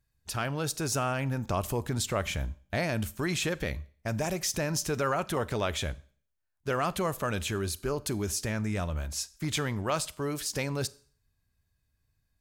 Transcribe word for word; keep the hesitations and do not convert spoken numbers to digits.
Timeless design and thoughtful construction, and free shipping, and that extends to their outdoor collection. Their outdoor furniture is built to withstand the elements, featuring rust-proof stainless